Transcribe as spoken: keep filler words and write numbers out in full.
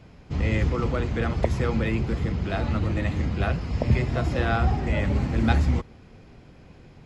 eh, por lo cual esperamos que sea un veredicto ejemplar, una condena ejemplar, y que esta sea eh, el máximo